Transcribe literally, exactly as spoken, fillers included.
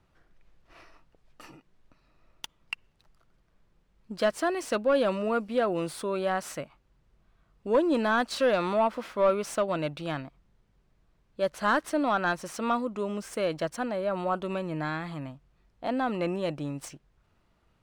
Gyata ne sebo ya mmoa bi a wonso ya ase. Won nyinaa kyere mmoa foforo wesa won aduane. Ye taate no anansesema hodo mu se gyata na ye mmoa doma nyinaa hene. Enam nani adinti.